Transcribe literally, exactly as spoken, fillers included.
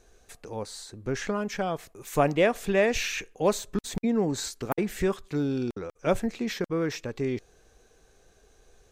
aus Büschlandschaft. Von der Fläche aus plus minus drei Viertel öffentliche Bürger,